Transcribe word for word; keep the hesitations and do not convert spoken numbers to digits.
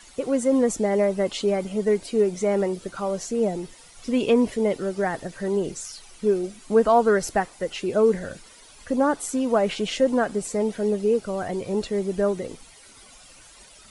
It was in this manner that she had hitherto examined the Colosseum, to the infinite regret of her niece, who, with all the respect that she owed her, could not see why she should not descend from the vehicle and enter the building.